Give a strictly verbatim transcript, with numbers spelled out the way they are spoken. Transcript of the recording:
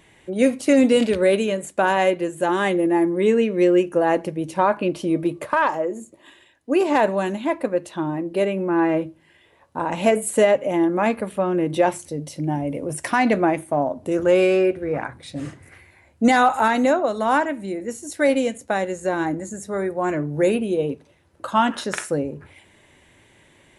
You've tuned into Radiance by Design, and I'm really, really glad to be talking to you because we had one heck of a time getting my uh, headset and microphone adjusted tonight. It was kind of my fault. Delayed reaction. Now, I know a lot of you, this is Radiance by Design. This is where we want to radiate consciously